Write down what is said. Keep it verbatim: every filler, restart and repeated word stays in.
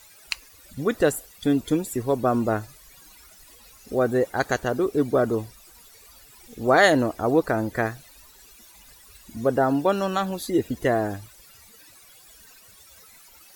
Butas tuntum si hɔ bamba. Wɔdze akatado egua do. Wɔayɛ no awokanka. Bɔdambɔ no n'ahosuo yɛ fitaa.